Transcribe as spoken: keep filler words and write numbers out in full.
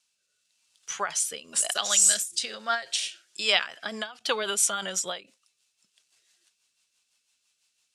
pressing this. Selling this too much. Yeah, enough to where the sun is like